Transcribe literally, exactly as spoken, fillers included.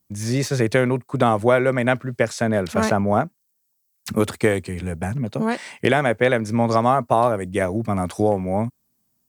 dit, ça, ça a été un autre coup d'envoi, là, maintenant plus personnel face ouais. à moi. Autre que, que le band, mettons. Ouais. Et là, elle m'appelle, elle me dit, mon drummer part avec Garou pendant trois mois.